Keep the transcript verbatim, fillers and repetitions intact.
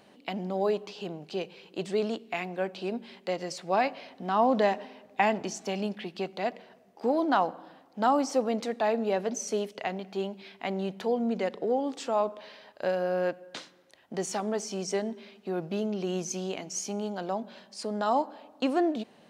annoyed him. Okay? It really angered him. That is why now the ant is telling Cricket that, go now. Now it's the winter time, you haven't saved anything, and you told me that all throughout uh, the summer season you're being lazy and singing along. So now even